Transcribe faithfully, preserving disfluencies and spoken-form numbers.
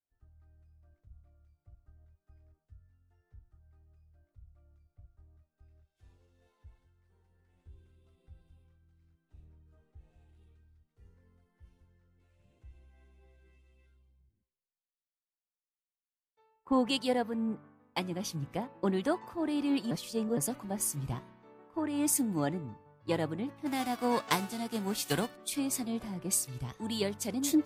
고객 여러분, 안녕하십니까? 오늘도 코레일을 이어 주행해서 고맙습니다. 코레일 승무원은 여러분을 편안하고 안전하게 모시도록 최선을 다하겠습니다. 우리 열차는 춘천